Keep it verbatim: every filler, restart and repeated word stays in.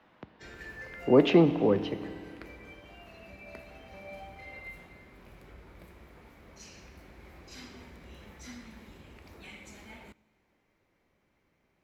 Очень котик.